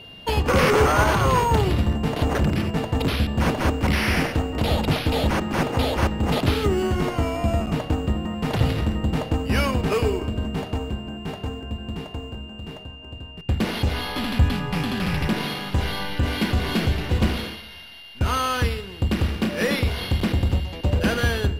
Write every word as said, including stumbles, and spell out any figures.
Nine, eight, seven,